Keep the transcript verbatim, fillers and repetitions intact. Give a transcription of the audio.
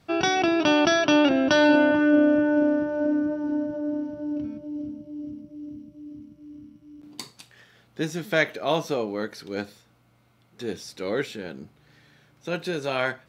This effect also works with distortion, such as our